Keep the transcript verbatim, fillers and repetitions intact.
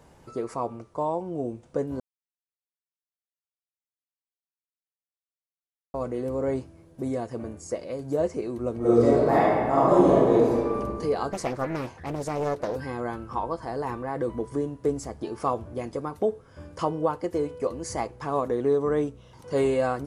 dự phòng có nguồn pin delivery. Bây giờ thì mình sẽ giới thiệu lần lượt cho các bạn nó có gì. Thì ở các sản phẩm này, Energizer tự hào rằng họ có thể làm ra được một viên pin sạc dự phòng dành cho MacBook thông qua cái tiêu chuẩn sạc Power Delivery. Thì uh,